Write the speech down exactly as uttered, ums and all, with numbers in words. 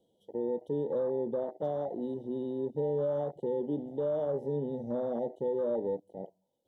صوت أو بقائه هواك باللازم هاك يذكر